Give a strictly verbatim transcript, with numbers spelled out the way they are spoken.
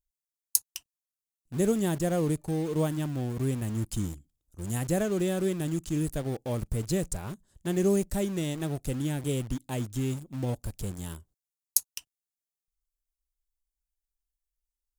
Nĩ rũnyanjara rũrĩkũ rwa nyamũ rwĩna nyuki? Rũnyanjara rũrĩa rwĩna nyuki rwĩtagwo Olpejeta na nĩ rũĩkaine na gũkenia agendi aingĩ moka Kenya.